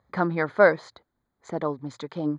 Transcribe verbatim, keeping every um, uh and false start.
"Come here first," said old Mister King.